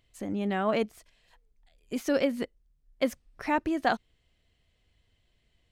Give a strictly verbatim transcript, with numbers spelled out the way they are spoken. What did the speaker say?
And, you know, it's so as as crappy as that